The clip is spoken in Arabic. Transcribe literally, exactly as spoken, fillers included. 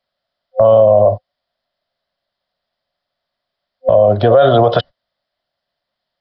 اه. اه، الجبال المتش...